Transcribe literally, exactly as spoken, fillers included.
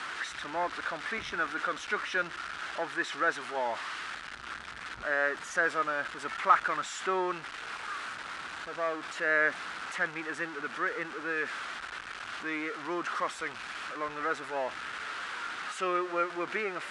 to mark the completion of the construction of this reservoir. Uh, it says on a there's a plaque on a stone about uh, ten metres into the into the the road crossing along the reservoir. So we're, we're being